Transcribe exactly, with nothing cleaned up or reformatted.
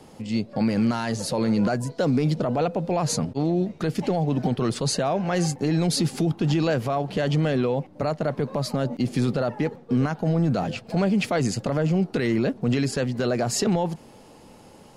de homenagens, de solenidades e também de trabalho à população. O CREFI tem um órgão do controle social, mas ele não se furta de levar o que há de melhor para a terapia ocupacional e fisioterapia na comunidade. Como é que a gente faz isso? Através de um trailer, onde ele serve de delegacia móvel.